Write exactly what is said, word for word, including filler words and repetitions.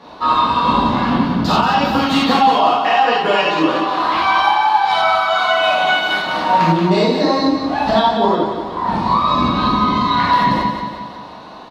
Tai Fujikawa, Abbott graduate. Nathan Patworth.